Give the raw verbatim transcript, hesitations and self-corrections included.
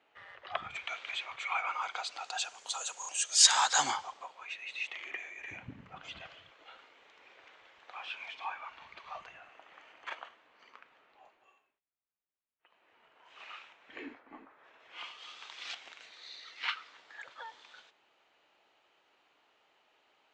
Şu dört beşe bak, şu hayvanın arkasında taşa bak, sadece boynuzu görüyor. Sağda mı? Bak bak bak, işte işte, işte yürüyor yürüyor. Bak işte. Taşın üstü hayvan doldu kaldı ya.